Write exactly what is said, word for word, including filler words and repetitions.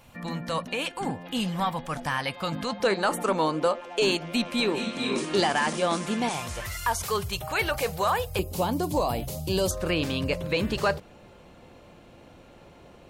punto e u, il nuovo portale con tutto il nostro mondo e di più. La radio on demand. Ascolti quello che vuoi e quando vuoi. Lo streaming ventiquattro